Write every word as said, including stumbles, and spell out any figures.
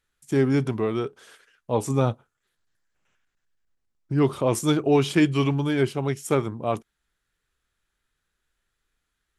isteyebilirdim böyle. Aslında yok, aslında o şey durumunu yaşamak isterdim. Artık